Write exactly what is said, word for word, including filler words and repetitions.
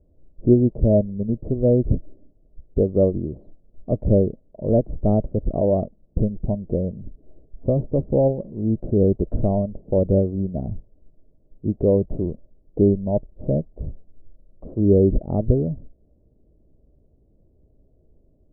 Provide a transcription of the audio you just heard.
Here we can manipulate the values. Okay, let's start with our ping pong game. First of all, we create a ground for the arena. We go to Game Object, Create Other,